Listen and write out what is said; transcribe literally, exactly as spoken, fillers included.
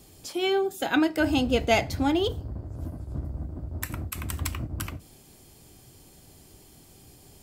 two. So I'm going to go ahead and give that twenty.